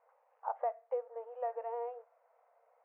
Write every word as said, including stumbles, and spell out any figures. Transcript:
Affective नहीं लग रहे हैं।